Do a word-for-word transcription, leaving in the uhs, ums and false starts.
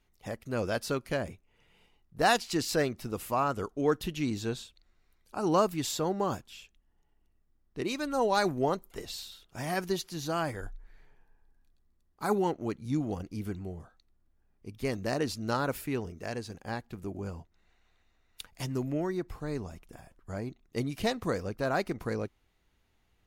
Heck no, that's okay. That's just saying to the Father or to Jesus, I love you so much that even though I want this, I have this desire, I want what you want even more. Again, that is not a feeling. That is an act of the will. And the more you pray like that, right? And you can pray like that. I can pray like